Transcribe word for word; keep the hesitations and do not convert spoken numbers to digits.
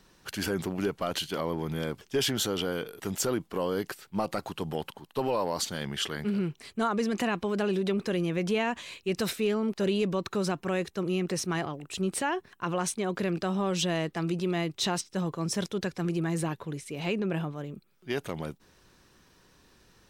či sa im to bude páčiť alebo nie. Teším sa, že ten celý projekt má takúto bodku. To bola vlastne aj myšlienka. Mm-hmm. No aby sme teda povedali ľuďom, ktorí nevedia, je to film, ktorý je bodkou za projektom í em té Smile a Lučnica a vlastne okrem toho, že tam vidíme časť toho koncertu, tak tam vidíme aj zákulisie. Hej, dobre hovorím. Je tam aj